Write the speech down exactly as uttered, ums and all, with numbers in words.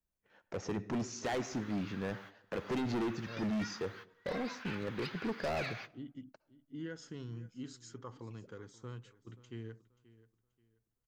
para serem policiais civis, né? Para terem direito de polícia. Então, assim, é bem complicado. E, e, e assim, isso que você está falando é interessante, porque